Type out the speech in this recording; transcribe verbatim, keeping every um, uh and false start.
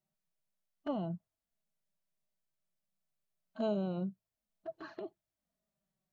ค่ะ เออ